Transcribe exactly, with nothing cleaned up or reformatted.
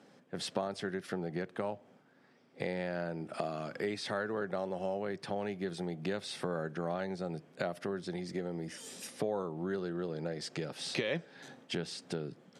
have sponsored it from the get-go. And uh, Ace Hardware down the hallway, Tony gives me gifts for our drawings on the, afterwards, and he's given me four really, really nice gifts. Okay. Just to